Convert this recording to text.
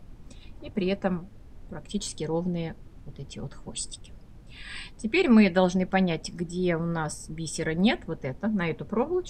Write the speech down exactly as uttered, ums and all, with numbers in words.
И при этом практически ровные вот эти вот хвостики. Теперь мы должны понять, где у нас бисера нет. Вот это, на эту проволочку.